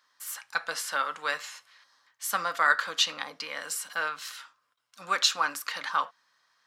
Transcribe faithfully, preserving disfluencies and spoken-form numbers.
episode with some of our coaching ideas of which ones could help.